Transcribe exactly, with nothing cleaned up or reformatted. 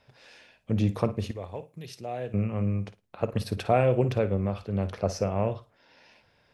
Und die konnte mich überhaupt nicht leiden und hat mich total runtergemacht in der Klasse auch.